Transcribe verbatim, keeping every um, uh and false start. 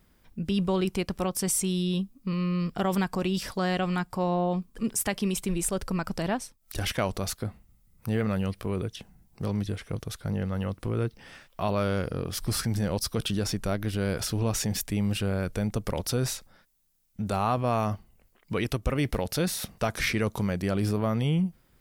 by boli tieto procesy mm, rovnako rýchle, rovnako s takým istým výsledkom ako teraz? Ťažká otázka. Neviem na ňu odpovedať. Veľmi ťažká otázka, neviem na ňu odpovedať. Ale skúsim odskočiť asi tak, že súhlasím s tým, že tento proces dáva... Je to prvý proces, tak široko medializovaný,